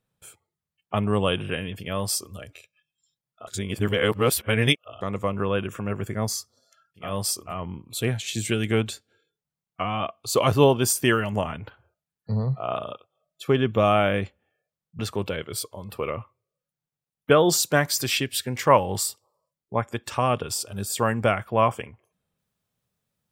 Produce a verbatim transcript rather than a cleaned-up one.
unrelated to anything else, and like uh, if they're anything kind of unrelated from everything else. Else, um. So yeah, she's really good. Uh. So I saw this theory online, mm-hmm. uh, tweeted by Discord Davis on Twitter. Bell smacks the ship's controls like the TARDIS and is thrown back, laughing.